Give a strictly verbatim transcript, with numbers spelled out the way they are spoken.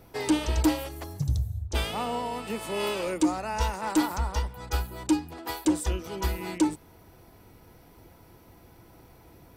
Aonde foi parar o seu juiz?